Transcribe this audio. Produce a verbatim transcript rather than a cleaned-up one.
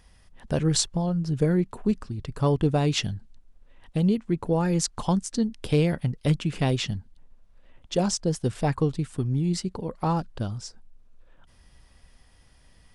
that responds very quickly to cultivation, and it requires constant care and education, just as the faculty for music or art does.